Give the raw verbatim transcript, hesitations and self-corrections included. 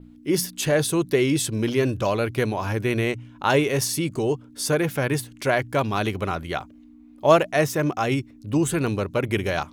इस छः सौ तेईस मिलियन डॉलर के मुआहदे ने आई एस सी को सर फ़हरिस्त ट्रैक का मालिक बना दिया और एस एम आई दूसरे नंबर पर गिर गया।